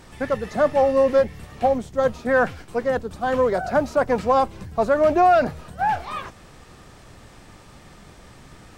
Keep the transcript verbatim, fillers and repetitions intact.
Pick up the tempo a little bit. Home stretch here. Looking at the timer, we got ten seconds left. How's everyone doing?